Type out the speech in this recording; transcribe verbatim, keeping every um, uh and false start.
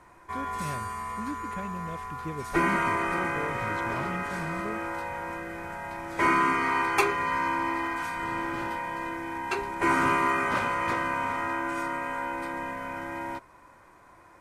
Dirtman, will you be kind enough to give a penny to a poor boy who is dying from hunger?